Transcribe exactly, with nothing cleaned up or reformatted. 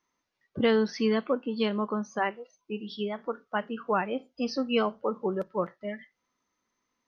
Producida por Guillermo González, dirigida por Patty Juárez y su guion por Julio Porter.